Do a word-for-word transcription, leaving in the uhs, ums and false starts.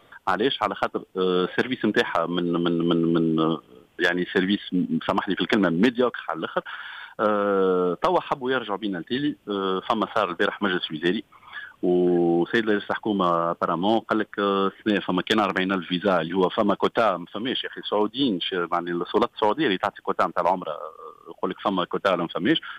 علاش؟ على خاطر السيرفيس نتاعها من من من من يعني سيرفيس سامحني في الكلمه ميديوكر على الاخر. أه توا حبوا يرجعوا بينا لتالي. أه فما صار البارح مجلس وزاري وسيد رئيس الحكومه ابارامون قال لك السنه فما كان أربعين ألف فيزا اللي هو فما كوتا ما فماش يا اخي سعوديين يعني السلطات السعوديه اللي تعطي كوتا نتاع العمره يقول لك فما كوتا ولا ما فماش